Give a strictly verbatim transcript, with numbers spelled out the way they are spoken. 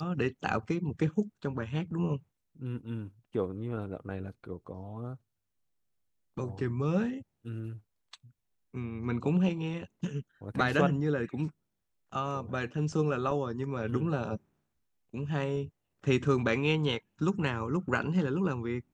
để tạo cái một cái hook trong bài hát đúng không? Ừ, ừ. Kiểu như là dạo này là kiểu có Bầu có trời mới. ừ, Ừ, mình cũng hay nghe. có thanh Bài đó xuân hình như là cũng ờ, của bài Thanh Xuân là lâu rồi nhưng mà đúng ừ. là cũng hay. Thì thường bạn nghe nhạc lúc nào, lúc rảnh hay là lúc làm việc?